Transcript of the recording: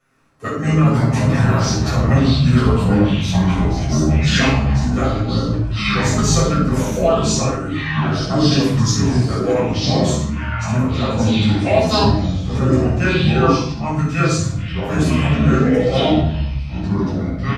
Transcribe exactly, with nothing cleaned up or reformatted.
It may not come to pass until many years later. As the subject of far decided, I would have presumed that what I was lost, I would have to author, that I would get here on the guest, based on the